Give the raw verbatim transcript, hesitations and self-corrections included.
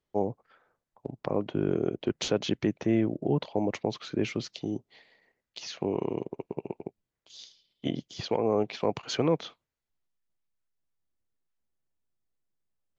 On, on parle de, de ChatGPT ou autre. Moi, je pense que c'est des choses qui, qui sont, qui, qui sont, qui sont impressionnantes.